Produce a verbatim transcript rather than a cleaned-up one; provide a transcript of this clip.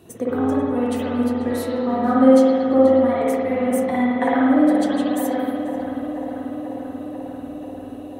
It's the constant urge for me to pursue my knowledge, go through my experience, and I am willing to challenge myself.